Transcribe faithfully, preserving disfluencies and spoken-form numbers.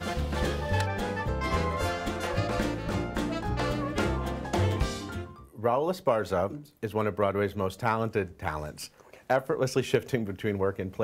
Raul Esparza is one of Broadway's most talented talents, effortlessly shifting between work and play.